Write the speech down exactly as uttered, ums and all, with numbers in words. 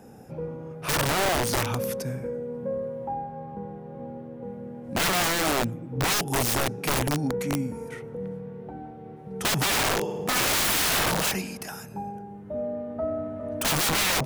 هر روز هفته من بغض گلوگیر تو با بریدن تو با